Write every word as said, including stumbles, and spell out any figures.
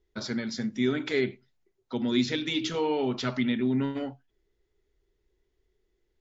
en el sentido en que, como dice el dicho chapineruno,